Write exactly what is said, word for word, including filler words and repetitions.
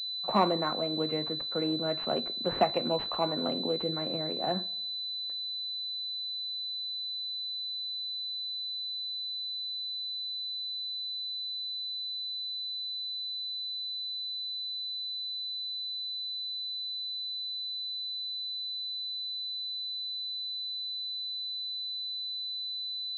common that language is. It's pretty much like the second most common language in my area.